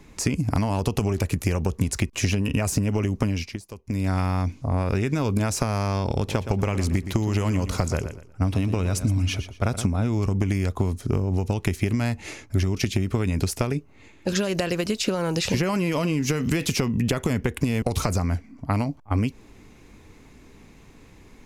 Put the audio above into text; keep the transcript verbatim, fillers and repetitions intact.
Áno, ale toto boli takí tí robotnícky, čiže asi neboli úplne že čistotní a, a jedného dňa sa odtiaľ pobrali z bytu, že oni odchádzajú. Nám to nebolo jasné, oni však prácu majú, robili ako vo veľkej firme, takže určite výpoveď nedostali. Takže aj dali vedieť, či len odešli? Že oni, oni, že viete čo, ďakujeme pekne, odchádzame, áno. A my